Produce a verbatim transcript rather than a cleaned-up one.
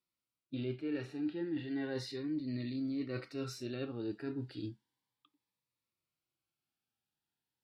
Il était la cinquième génération d'une lignée d'acteurs célèbres de kabuki.